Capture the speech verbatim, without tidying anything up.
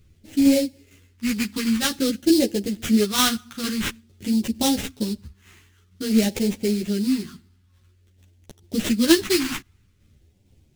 fie ridiculizate oricând de către cineva cărui principal scop în viața este ironia. Cu siguranță